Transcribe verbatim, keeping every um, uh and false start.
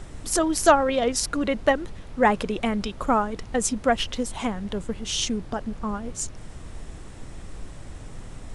So sorry I scooted them, Raggedy Andy cried as he brushed his hand over his shoe-button eyes.